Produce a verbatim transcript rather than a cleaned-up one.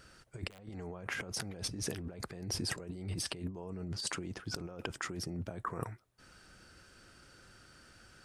A guy in a white shirt, sunglasses and black pants is riding his skateboard on the street with a lot of trees in the background.